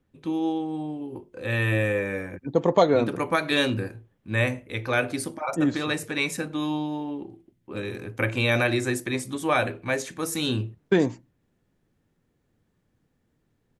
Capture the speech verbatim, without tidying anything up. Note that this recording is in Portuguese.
muito, é, Muita muita propaganda. propaganda, né? É claro que isso passa pela Isso. experiência do, para quem analisa a experiência do usuário, mas tipo assim, Sim.